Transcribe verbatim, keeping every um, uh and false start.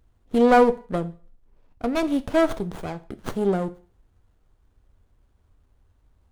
He loathed them, and then he cursed himself because he loathed